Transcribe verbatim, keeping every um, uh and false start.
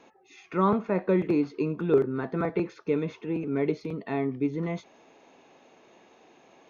Strong faculties include mathematics, chemistry, medicine, and business.